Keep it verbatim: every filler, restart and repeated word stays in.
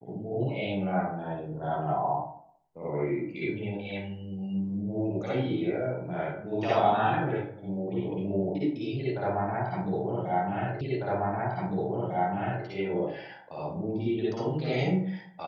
cũng muốn em làm này làm nọ, rồi kiểu như em mua một cái gì á mà mua cho ba má đi, em mua ví dụ như mua thiết kiến cho ba má tẩm bổ rồi ba má thiết cho ba má tẩm bổ rồi ba má thì kêu, ờ, mua gì cho tốn kém.